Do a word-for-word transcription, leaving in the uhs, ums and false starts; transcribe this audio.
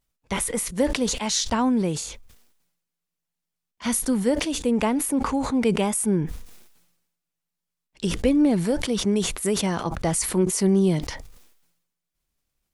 Das ist wirklich erstaunlich. Hast du wirklich den ganzen Kuchen gegessen? Ich bin mir wirklich nicht sicher, ob das funktioniert.